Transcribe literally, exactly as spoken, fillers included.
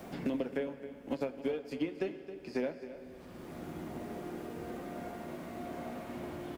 Nombre feo. Vamos a ver el siguiente, ¿qué será?